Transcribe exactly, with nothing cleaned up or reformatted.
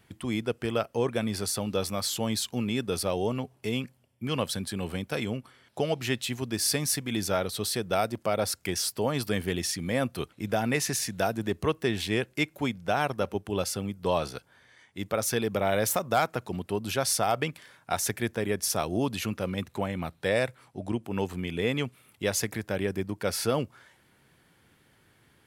instituída pela Organização das Nações Unidas, a ONU, em mil novecentos e noventa e um, com o objetivo de sensibilizar a sociedade para as questões do envelhecimento e da necessidade de proteger e cuidar da população idosa. E para celebrar essa data, como todos já sabem, a Secretaria de Saúde, juntamente com a Emater, o Grupo Novo Milênio e a Secretaria de Educação,